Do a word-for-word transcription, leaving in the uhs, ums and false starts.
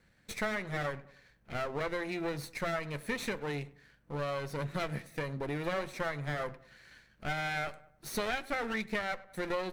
He was trying hard. Uh, whether he was trying efficiently was another thing, but he was always trying hard. Uh, so that's our recap for those